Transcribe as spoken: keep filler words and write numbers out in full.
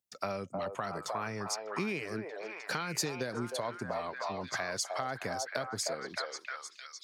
of my private clients and content that we've talked about on past podcast episodes.